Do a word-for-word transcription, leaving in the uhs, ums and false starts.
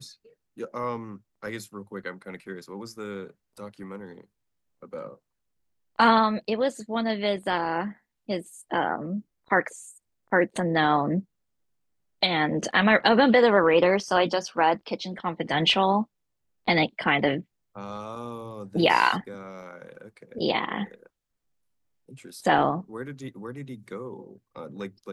Yeah, um, I guess real quick, I'm kind of curious. What was the documentary about? Um, it was one of his uh his um parks parts unknown. And I'm a I'm a bit of a reader, so I just read Kitchen Confidential and it kind of Oh, this yeah, guy. Okay, yeah. yeah. Interesting. So Where did he where did he go? Uh, like